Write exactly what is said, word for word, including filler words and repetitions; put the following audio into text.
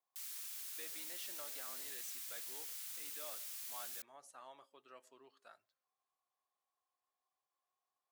به بینش ناگهانی رسید و گفت ای داد، معلم‌ها سهام خود را فروختند.